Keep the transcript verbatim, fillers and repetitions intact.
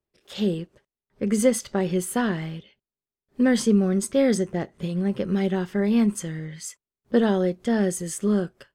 cape, exist by his side. Mercy Morn stares at that thing like it might offer answers, but all it does is look.